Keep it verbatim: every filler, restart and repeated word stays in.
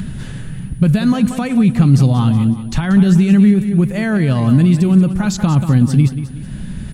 But then, like, Fight Week comes along, and Tyron does the interview with, with Ariel, and then he's doing the press conference, and he's...